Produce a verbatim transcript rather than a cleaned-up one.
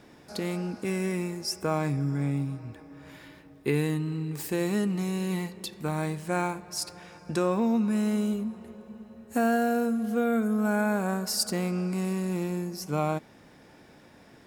Is thy reign, infinite thy vast domain, everlasting is thy